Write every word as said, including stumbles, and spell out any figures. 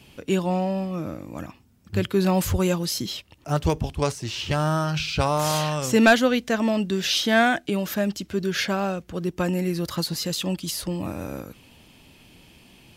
errants, euh, voilà. Quelques-uns en fourrière aussi. Un toit pour toi, c'est chiens, chats? C'est majoritairement de chiens et on fait un petit peu de chats pour dépanner les autres associations qui sont... Euh,